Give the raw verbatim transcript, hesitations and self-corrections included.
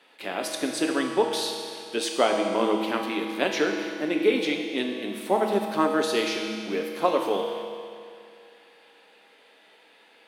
Cast considering books, describing Mono County adventure, and engaging in informative conversation with colorful